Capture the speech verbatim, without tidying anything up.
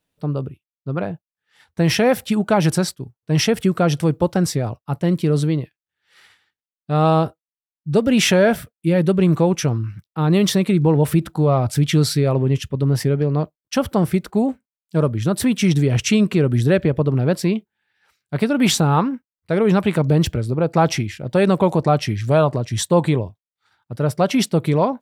Tom dobrý. Dobre? Ten šéf ti ukáže cestu. Ten šéf ti ukáže tvoj potenciál a ten ti rozvinie. Uh, dobrý šéf je aj dobrým koučom. A neviem, či niekedy bol vo fitku a cvičil si alebo niečo podobné si robil. No čo v tom fitku robíš? No cvičíš, dvíjaš činky, robíš drepy a podobné veci. A keď robíš sám, tak robíš napríklad bench press. Dobre, tlačíš. A to je jedno, koľko tlačíš. Veľa tlačíš, sto kilogramov. A teraz tlačíš sto kilogramov